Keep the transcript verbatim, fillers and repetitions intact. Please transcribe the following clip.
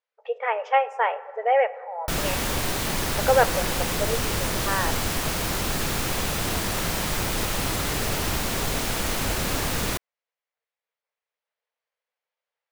พริกไทยใช่ใส่มันจะได้แบบหอมไงแล้วก็แบบเหมือนผมจะไม่มีรสชาติ